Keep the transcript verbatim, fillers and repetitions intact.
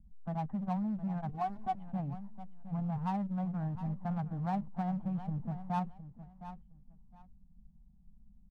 but I could only hear of one such case, when the hired laborers in some of the rice plantations of South